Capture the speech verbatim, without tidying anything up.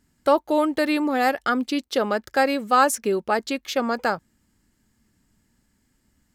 तो कोण तरी म्हळ्यार आमची चमत्कारी वास घेवपाची क्षमता.